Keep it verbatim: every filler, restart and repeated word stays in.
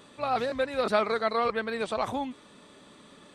Hola, bienvenidos al Rock and Roll, bienvenidos a la Jungla.